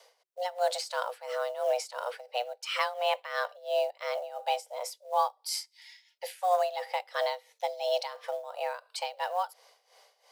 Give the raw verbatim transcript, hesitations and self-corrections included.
we'll just start off with how I normally start off with people. Tell me about you and your business. What, before we look at kind of the lead up and what you're up to, but what